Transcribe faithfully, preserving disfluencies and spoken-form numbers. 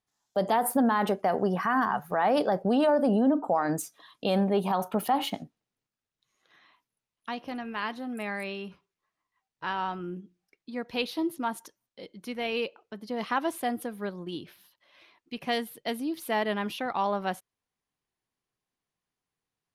But that's the magic that we have, right? Like we are the unicorns in the health profession. I can imagine, Mary, um, your patients must, do they, do they have a sense of relief? Because as you've said, and I'm sure all of us